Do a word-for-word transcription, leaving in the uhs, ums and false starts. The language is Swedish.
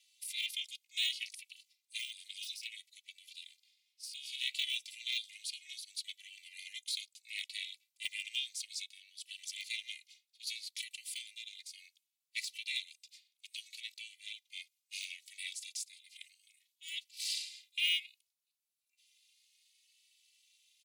I alla fall gått mig helt förbi. Ja, men då så säger jag uppkopplad nu vidare. Så, så det kan vi alltid från Wildrooms och sånt som är bra när vi har uppsatt ner till abonnemang som vi sitter hemma och spelar med sina filmer. Så så klart som fan är det liksom exploderat. Och de kan inte avhjälpa det här för ni har stått still i flera år. Ja. Um,